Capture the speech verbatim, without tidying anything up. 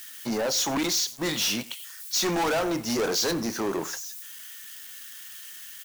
Swiss, Belgique, timura i d-yerzan di Turuft.